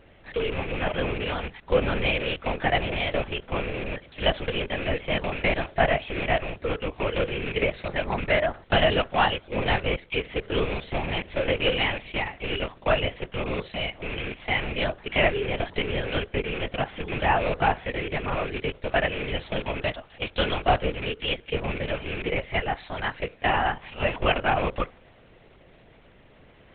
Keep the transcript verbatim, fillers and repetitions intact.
Tuvimos una reunión con ONEMI, con Carabineros y con la Superintendencia de Bomberos para generar un protocolo de ingresos de bomberos, para lo cual, una vez que se produce un hecho de violencia en los cuales se produce un incendio, y Carabineros, teniendo el perímetro asegurado, va a hacer el llamado directo para el ingreso de bomberos. Esto nos va a permitir que bomberos ingrese a la zona afectada, resguardado por